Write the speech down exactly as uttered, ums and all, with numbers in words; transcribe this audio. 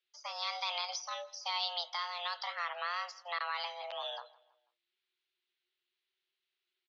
La señal de Nelson se ha imitado en otras armadas navales del mundo.